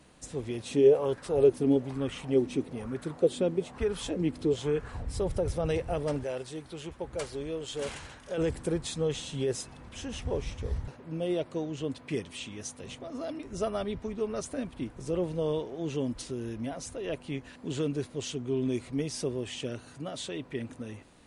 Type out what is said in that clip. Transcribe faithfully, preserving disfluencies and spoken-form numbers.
Wiecie, od elektromobilności nie uciekniemy, tylko trzeba być pierwszymi, którzy są w tak zwanej awangardzie, którzy pokazują, że elektryczność jest przyszłością. My jako urząd pierwsi jesteśmy, a za, za nami pójdą następni. Zarówno urząd miasta, jak i urzędy w poszczególnych miejscowościach naszej pięknej